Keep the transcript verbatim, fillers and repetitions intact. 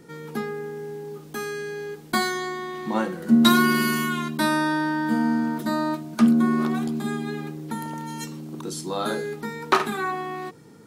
minor, with the slide.